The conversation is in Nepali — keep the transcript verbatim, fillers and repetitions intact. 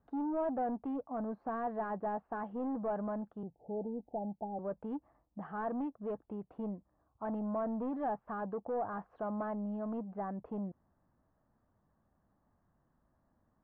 किंवदन्ती अनुसार राजा साहिल वर्मनकी छोरी चम्पावती धार्मिक व्यक्ति थिइन् अनि मन्दिर र साधुको आश्रममा नियमित जान्थिन्।